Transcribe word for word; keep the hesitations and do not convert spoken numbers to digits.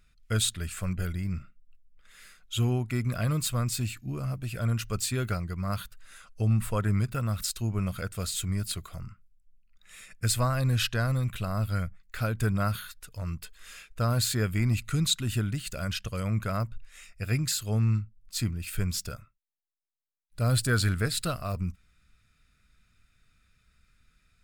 östlich von Berlin. So gegen einundzwanzig Uhr habe ich einen Spaziergang gemacht, um vor dem Mitternachtstrubel noch etwas zu mir zu kommen. Es war eine sternenklare, kalte Nacht und, da es sehr wenig künstliche Lichteinstreuung gab, ringsrum ziemlich finster. Da es der Silvesterabend